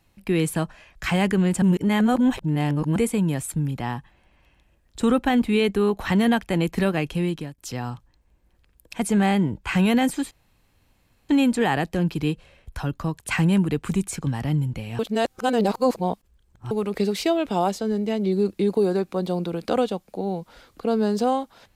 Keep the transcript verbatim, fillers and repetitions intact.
학교에서 가야금을 전문하는 학생이었습니다. 졸업한 뒤에도 관현악단에 들어갈 계획이었죠. 하지만 당연한 수순인 줄 알았던 길이 덜컥 장애물에 부딪히고 말았는데요. 으로 계속 시험을 봐왔었는데 한 일곱, 여덟 번 정도를 떨어졌고, 그러면서